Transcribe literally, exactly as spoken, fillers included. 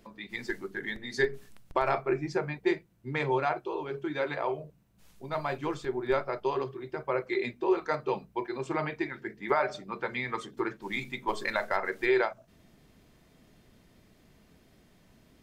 contingencia que usted bien dice, para precisamente mejorar todo esto y darle aún una mayor seguridad a todos los turistas para que en todo el cantón, porque no solamente en el festival, sino también en los sectores turísticos, en la carretera,